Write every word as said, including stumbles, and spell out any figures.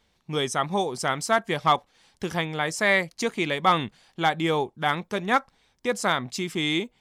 Người giám hộ giám sát việc học, thực hành lái xe trước khi lấy bằng là điều đáng cân nhắc, tiết giảm chi phí,